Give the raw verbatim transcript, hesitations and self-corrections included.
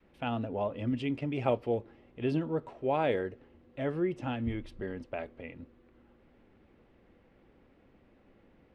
found that while imaging can be helpful, it isn't required every time you experience back pain.